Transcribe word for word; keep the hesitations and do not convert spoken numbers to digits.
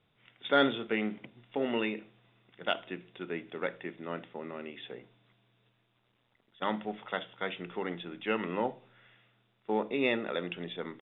standards have been formally adapted to the Directive ninety-four nine E C. Example for classification according to the German law for E N eleven twenty-seven